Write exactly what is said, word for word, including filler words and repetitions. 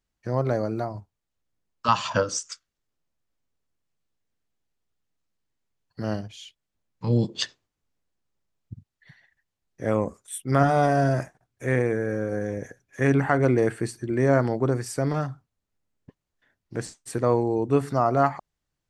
كده ولا يولعوا؟ صح يا اسطى. ماشي. قول. يلا اسمها ايه؟ ايه الحاجة اللي في اللي هي موجودة في السماء، بس لو ضفنا عليها